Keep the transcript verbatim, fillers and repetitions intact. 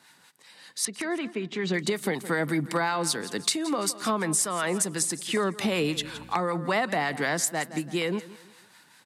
Security features are different for every browser. The two most common signs of a secure page are a web address that begins